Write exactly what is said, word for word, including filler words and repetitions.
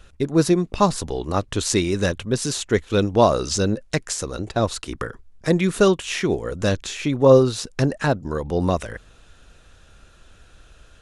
it was impossible not to see that Missus Strickland was an excellent housekeeper, and you felt sure that she was an admirable mother.